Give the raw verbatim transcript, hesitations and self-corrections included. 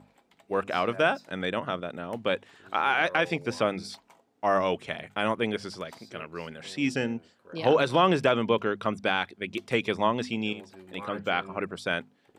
work out of that, and they don't have that now. But I, I think the Suns are okay. I don't think this is like going to ruin their season. Yeah. Oh, as long as Devin Booker comes back, they get, take as long as he needs, and he comes back one hundred percent.